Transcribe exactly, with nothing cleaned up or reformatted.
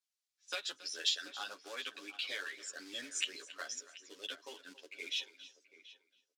Such a position unavoidably carries immensely oppressive political implications.